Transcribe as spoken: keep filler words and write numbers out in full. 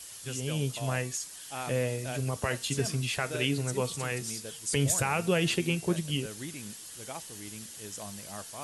gente, mais é, de uma partida assim de xadrez, um negócio mais pensado. Aí cheguei em Code Geass.